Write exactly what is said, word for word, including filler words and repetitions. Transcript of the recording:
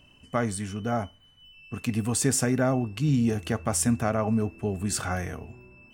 pais de Judá, porque de você sairá o guia que apacentará o meu povo Israel.